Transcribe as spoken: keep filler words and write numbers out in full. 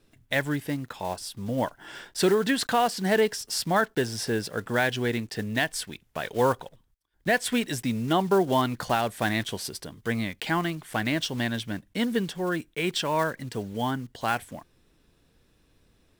Everything costs more. So to reduce costs and headaches, smart businesses are graduating to NetSuite by Oracle. NetSuite is the number one cloud financial system, bringing accounting, financial management, inventory, H R into one platform.